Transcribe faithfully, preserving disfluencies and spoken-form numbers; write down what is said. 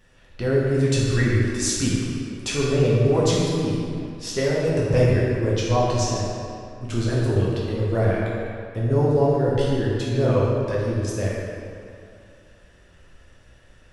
daring neither to breathe, to speak, to remain, or to flee, staring at the beggar who had dropped his head, which was enveloped in a rag, and no longer appeared to know that he was there.